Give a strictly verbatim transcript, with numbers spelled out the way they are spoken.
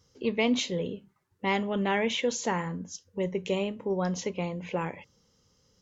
Eventually, man will nourish your sands, where the game will once again flourish.